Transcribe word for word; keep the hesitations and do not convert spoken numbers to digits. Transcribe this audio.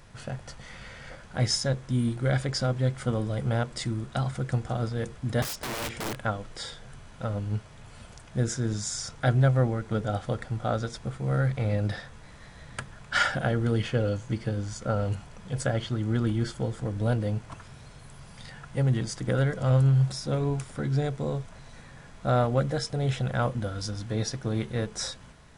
effect. I set the graphics object for the light map to alpha composite destination out. Um, this is, I've never worked with alpha composites before, and I really should have, because um, it's actually really useful for blending images together. Um, so for example, uh, what destination out does is basically it